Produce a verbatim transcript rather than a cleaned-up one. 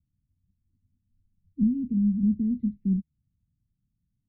Regan was out of sub.